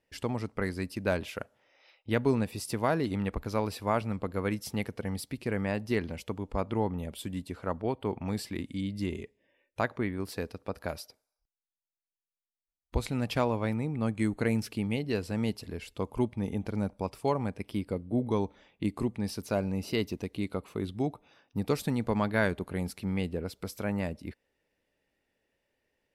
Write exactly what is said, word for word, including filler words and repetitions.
Что может произойти дальше? Я был на фестивале, и мне показалось важным поговорить с некоторыми спикерами отдельно, чтобы подробнее обсудить их работу, мысли и идеи. Так появился этот подкаст. После начала войны многие украинские медиа заметили, что крупные интернет-платформы, такие как Google, и крупные социальные сети, такие как Facebook, не то что не помогают украинским медиа распространять их,